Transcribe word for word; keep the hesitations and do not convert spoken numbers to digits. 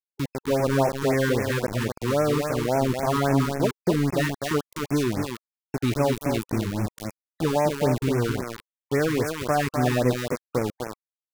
people going out there that haven't had growth in a long time. What can that church do to be healthy again? You'll often hear various pragmatic approaches.